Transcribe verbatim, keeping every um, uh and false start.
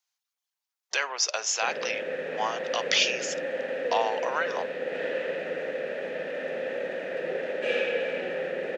There was exactly one apiece all around.